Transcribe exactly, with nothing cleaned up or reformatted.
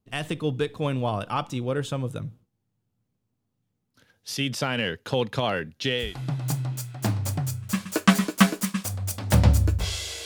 ethical Bitcoin wallet. Opti, what are some of them? Seed Signer, Cold Card, Jade.